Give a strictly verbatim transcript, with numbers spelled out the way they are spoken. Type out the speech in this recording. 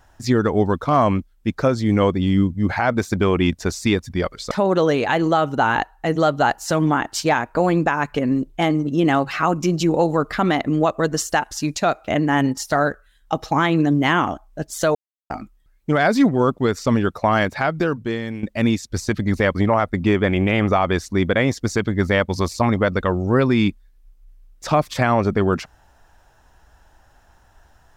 easier to overcome because you know that you you have this ability to see it to the other side. Totally. I love that. I love that so much. Yeah. Going back and, and, you know, how did you overcome it and what were the steps you took, and then start applying them now. That's so awesome. You know, as you work with some of your clients, have there been any specific examples? You don't have to give any names, obviously, but any specific examples of somebody who had like a really tough challenge that they were trying